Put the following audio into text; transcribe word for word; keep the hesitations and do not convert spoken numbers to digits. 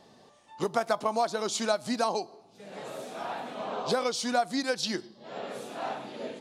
Répète après moi, j'ai reçu la vie d'en haut. J'ai reçu la vie de Dieu.